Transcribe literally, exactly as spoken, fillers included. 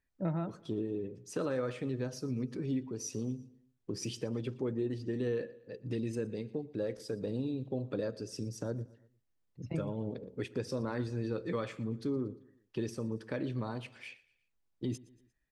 Aham. Porque, sei lá, eu acho o universo muito rico, assim. O sistema de poderes dele é, deles é bem complexo, é bem completo, assim, sabe? Sim. Então, os personagens eu acho muito que eles são muito carismáticos.